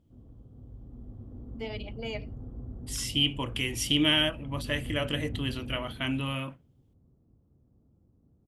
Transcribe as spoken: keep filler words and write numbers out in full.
Deberías leerlo. Sí, porque encima, vos sabés que la otra vez estuve yo trabajando